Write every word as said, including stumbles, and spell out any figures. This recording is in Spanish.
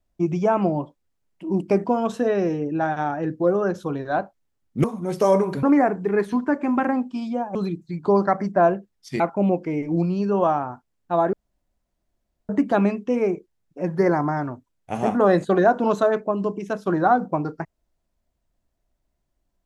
Y digamos, ¿usted conoce la, el pueblo de Soledad? No, no he estado nunca. No, mira, resulta que en Barranquilla, su distrito capital, Sí, está como que unido a, a varios, prácticamente es de la mano. Por ajá. ejemplo, en Soledad, tú no sabes cuándo pisas Soledad, cuándo estás